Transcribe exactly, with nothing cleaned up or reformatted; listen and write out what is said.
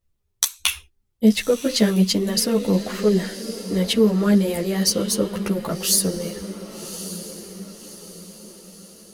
Ekikopo kyange kye nasooka okufuna nakiwa omwana eyali asoose okutuuka ku ssomero.